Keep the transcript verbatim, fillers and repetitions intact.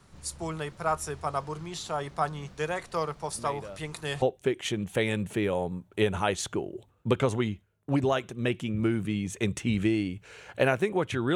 wspólnej pracy pana burmistrza i pani dyrektor powstał piękny Pulp Fiction fan film in high school because we we liked making movies and T V. And I think what you're really